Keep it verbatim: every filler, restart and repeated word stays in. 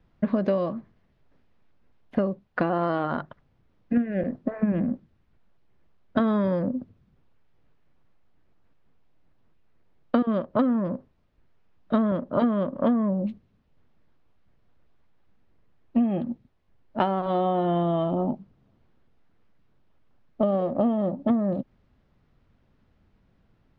なるほど。そうか。うん、うん、うん、うん、うん、うん、うん、うん、うん。ああ、うん、うん、うん。